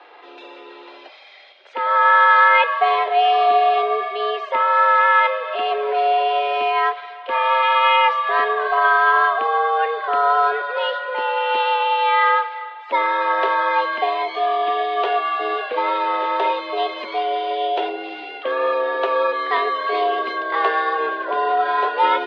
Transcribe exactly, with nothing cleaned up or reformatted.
Zeit verrinnt wie Sand im Meer. Gestern war und kommt nicht mehr. Zeit vergeht, sie bleibt nicht stehen. Du kannst nicht am Uhrwerk